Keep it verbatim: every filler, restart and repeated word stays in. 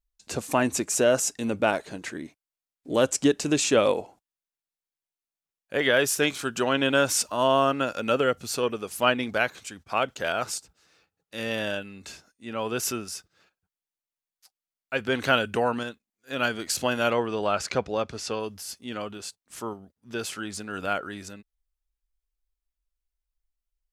to find success in the backcountry. Let's get to the show. Hey guys, thanks for joining us on another episode of the Finding Backcountry podcast. And, you know, this is, I've been kind of dormant, and I've explained that over the last couple episodes, you know, just for this reason or that reason.